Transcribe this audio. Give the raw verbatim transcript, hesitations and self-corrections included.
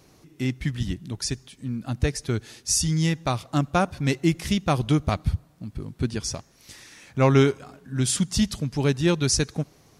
et publié. Donc c'est une, un texte signé par un pape, mais écrit par deux papes. On peut, on peut dire ça. Alors le, le sous-titre, on pourrait dire, de cette